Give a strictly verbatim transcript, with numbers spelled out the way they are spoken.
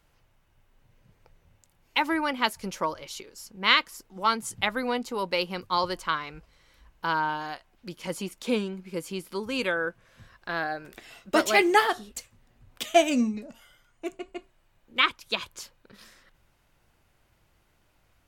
everyone has control issues. Max wants everyone to obey him all the time uh, because he's king, because he's the leader. Um, but, but you're like, not he... king. Not yet.